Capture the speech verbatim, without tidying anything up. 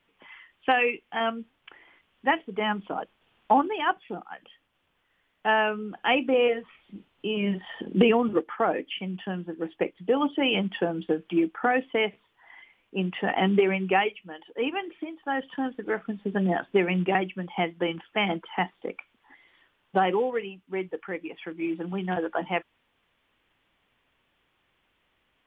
So um, that's the downside. On the upside, um, A B A R S is beyond reproach in terms of respectability, in terms of due process, into, and their engagement. Even since those terms of reference was announced, their engagement has been fantastic. They'd already read the previous reviews, and we know that they have